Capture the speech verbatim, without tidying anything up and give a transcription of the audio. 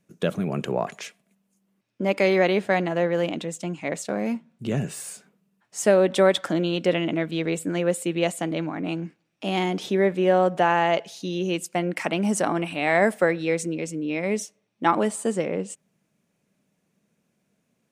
definitely one to watch. Nick, are you ready for another really interesting hair story? Yes. So George Clooney did an interview recently with C B S Sunday Morning, and he revealed that he has been cutting his own hair for years and years and years, not with scissors.